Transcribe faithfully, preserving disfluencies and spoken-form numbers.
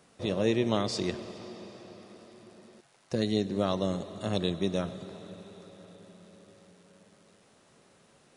في غير معصية. تجد بعض أهل البدع